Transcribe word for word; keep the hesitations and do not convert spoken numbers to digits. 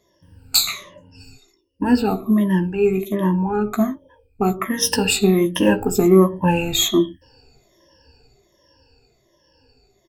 Mwezi wa kumi na mbili kila mwaka Wakristo husherehekea kuzaliwa kwa Yesu.